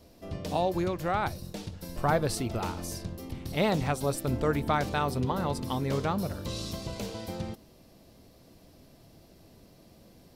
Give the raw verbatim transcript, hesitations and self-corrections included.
all-wheel drive, privacy glass, and has less than thirty-five thousand miles on the odometer.